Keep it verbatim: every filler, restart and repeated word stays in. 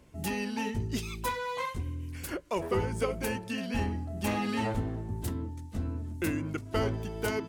Gili. En faisant des guilis, guilis. Une petite